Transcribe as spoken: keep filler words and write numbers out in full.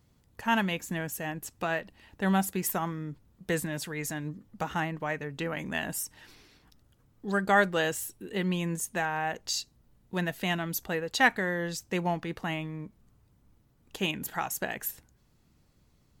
Kind of makes no sense, but there must be some business reason behind why they're doing this. Regardless, it means that when the Phantoms play the checkers, they won't be playing Kane's prospects.